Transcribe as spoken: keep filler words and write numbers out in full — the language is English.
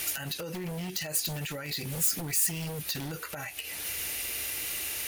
and other New Testament writings were seen to look back.